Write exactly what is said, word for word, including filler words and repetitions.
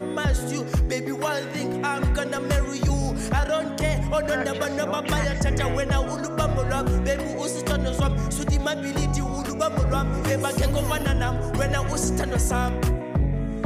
mask you. Baby, one thing, I'm gonna marry you. I don't care. Oh, no, never, never buy a chacha when I will bubble up. Baby, who's it on the swamp? So the mobility will bubble up. Baby, I can go banana when I was it on the swamp.